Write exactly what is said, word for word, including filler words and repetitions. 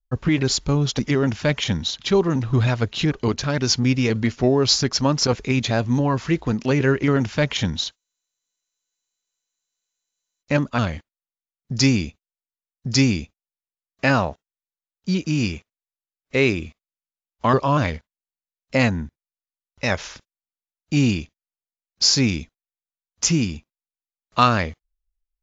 are predisposed to ear infections. Children who have acute otitis media before six months of age have more frequent later ear infections. M I D D L E E A R I N F E C T I